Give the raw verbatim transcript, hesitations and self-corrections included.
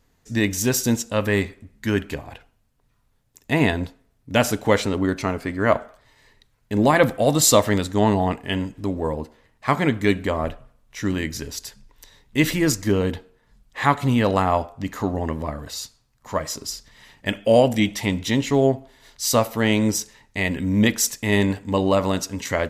the existence of a good God? And that's the question that we were trying to figure out. In light of all the suffering that's going on in the world, how can a good God truly exist? If he is good, how can he allow the coronavirus crisis and all the tangential sufferings and mixed in malevolence and tra-